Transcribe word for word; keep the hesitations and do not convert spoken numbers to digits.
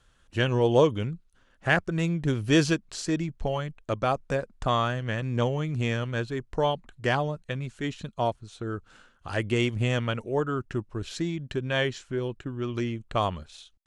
General Logan, happening to visit City Point about that time and knowing him as a prompt, gallant, and efficient officer, I gave him an order to proceed to Nashville to relieve Thomas.